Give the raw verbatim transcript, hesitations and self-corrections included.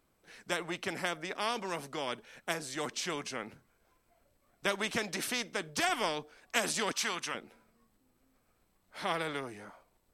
that we can have the armor of God as your children, that we can defeat the devil as your children. Hallelujah.